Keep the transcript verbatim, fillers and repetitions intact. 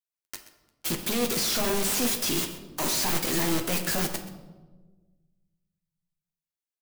He played a strong safety outside the linebacker